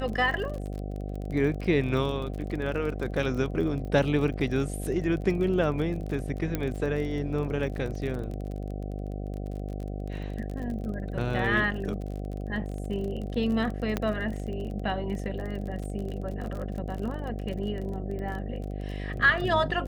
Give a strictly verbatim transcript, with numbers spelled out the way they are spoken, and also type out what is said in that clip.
¿Carlos? Creo que no, creo que no era Roberto Carlos. Debo preguntarle porque yo sé, yo lo tengo en la mente. Sé que se me sale ahí el nombre de la canción. Roberto Ay, Carlos. No. Así. ¿Quién más fue para Brasil? Para Venezuela de Brasil. Bueno, Roberto Carlos era querido, inolvidable. Hay otro